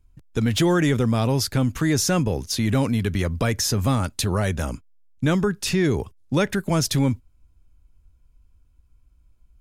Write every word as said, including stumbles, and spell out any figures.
The majority of their models come pre-assembled, so you don't need to be a bike savant to ride them. Number two, Lectric wants to improve